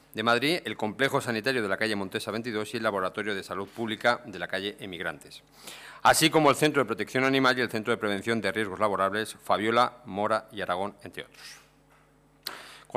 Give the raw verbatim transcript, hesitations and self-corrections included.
de Madrid, el complejo sanitario de la calle Montesa veintidós y el laboratorio de salud pública de la calle Emigrantes, así como el Centro de Protección Animal y el Centro de Prevención de Riesgos Laborables Fabiola, Mora y Aragón, entre otros.